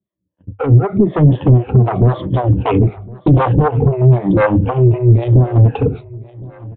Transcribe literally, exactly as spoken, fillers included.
A representation of this doctrine does not remain as binding legal matters.